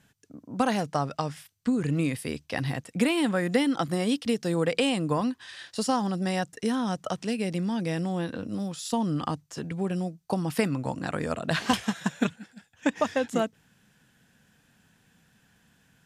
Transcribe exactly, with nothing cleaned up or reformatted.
bara helt av, av pur nyfikenhet. Grejen var ju den att när jag gick dit och gjorde en gång så sa hon åt mig att, ja, att, att lägga i din mage är nog, nog sån att du borde nog komma fem gånger och göra det här. Det var helt så att